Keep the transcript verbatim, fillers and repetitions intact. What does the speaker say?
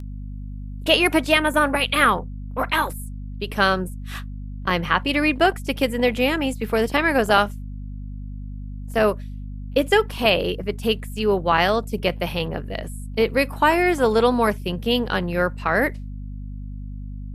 "Get your pajamas on right now, or else," becomes, "I'm happy to read books to kids in their jammies before the timer goes off." So it's okay if it takes you a while to get the hang of this. It requires a little more thinking on your part.